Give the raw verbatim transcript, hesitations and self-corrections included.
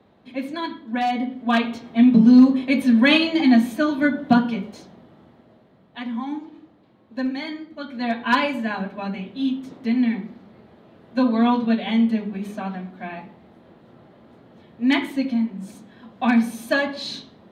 It's not red, white, and blue. It's rain in a silver bucket. At home, the men pluck their eyes out while they eat dinner. The world would end if we saw them cry. Mexicans are such